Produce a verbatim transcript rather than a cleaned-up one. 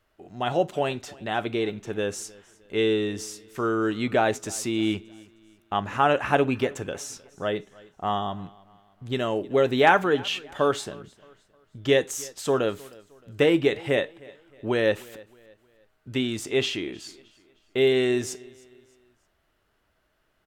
my whole point navigating to this is for you guys to see um, how, do, how do we get to this, right? Um, you know, where the average person gets sort of, they get hit with these issues is